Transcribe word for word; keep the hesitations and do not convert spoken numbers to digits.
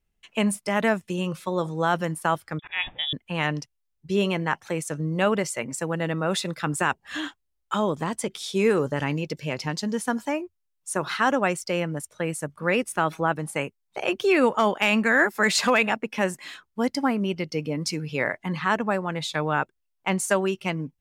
instead of being full of love and self-compassion and being in that place of noticing. So when an emotion comes up, oh, that's a cue that I need to pay attention to something. So how do I stay in this place of great self-love and say, thank you, oh, anger, for showing up, because what do I need to dig into here? And how do I want to show up? And so we can